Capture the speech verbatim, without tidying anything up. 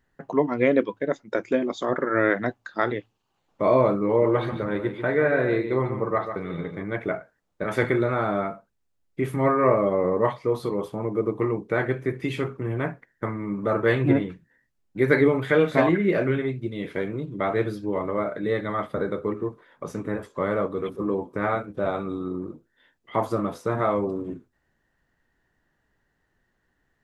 كلهم أجانب وكده، فأنت هتلاقي الأسعار هناك عالية. فاه اللي هو الواحد لما يجيب حاجة يجيبها من بره أحسن، لكن هناك لأ. أنا فاكر إن أنا في في مرة رحت الأقصر وأسوان والجو ده كله وبتاع، جبت التيشيرت من هناك كان ب 40 مم. جنيه جيت أجيبه من خلال اه. الخليلي قالوا لي مية جنيه، فاهمني؟ بعدها بأسبوع اللي هو ليه يا جماعة الفرق ده كله؟ أصل أنت هنا في القاهرة والجو ده كله وبتاع، أنت عن المحافظة نفسها